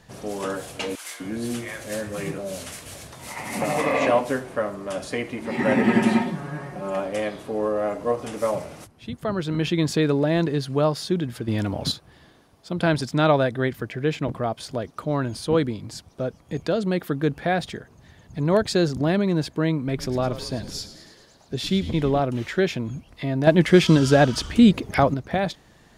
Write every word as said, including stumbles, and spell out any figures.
for use and laid home. Uh, shelter from uh, safety from predators uh, and for uh, growth and development. Sheep farmers in Michigan say the land is well suited for the animals. Sometimes it's not all that great for traditional crops like corn and soybeans, but it does make for good pasture. And Norick says lambing in the spring makes a lot of sense. The sheep need a lot of nutrition, and that nutrition is at its peak out in the pasture.